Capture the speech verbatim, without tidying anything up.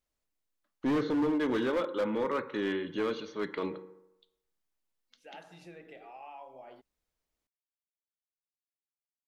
Pides un boom de guayaba, la morra que llevas ya sabe qué onda. Así sé de que, ah, guay.